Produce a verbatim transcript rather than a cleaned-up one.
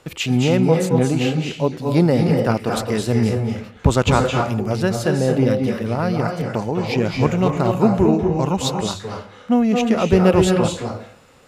v Číně moc neliší od jiné diktátorské země. Po začátku invaze se média divila, jak to, že hodnota rublu rostla. No ještě aby nerostla.